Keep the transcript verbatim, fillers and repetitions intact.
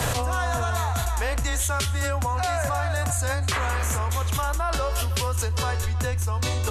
Make disappear all this violence and crime. So much man I love to fuss and fight. We take some